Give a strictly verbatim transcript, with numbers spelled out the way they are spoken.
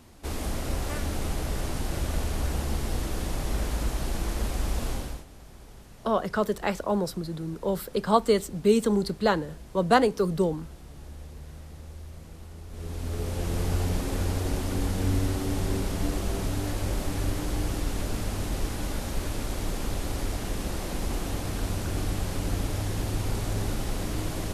Oh, ik had dit echt anders moeten doen. Of ik had dit beter moeten plannen. Wat ben ik toch dom.